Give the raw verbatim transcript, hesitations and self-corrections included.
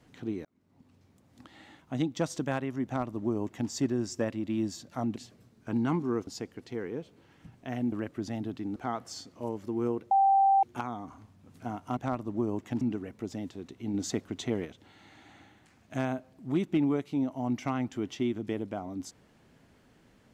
clear. I think just about every part of the world considers that it is under a number of the Secretariat and represented in parts of the world are, uh, are part of the world underrepresented in the Secretariat. Uh, we've been working on trying to achieve a better balance.